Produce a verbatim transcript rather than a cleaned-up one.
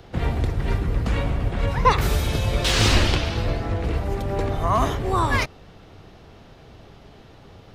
Huh? Whoa.